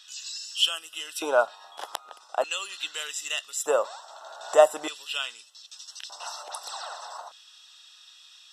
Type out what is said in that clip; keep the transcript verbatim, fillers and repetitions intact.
Shiny Giratina. I know you can barely see that, but still, that's a beautiful shiny.